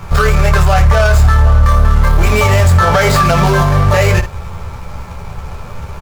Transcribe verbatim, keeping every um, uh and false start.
Freak niggas like us, we need inspiration to move day to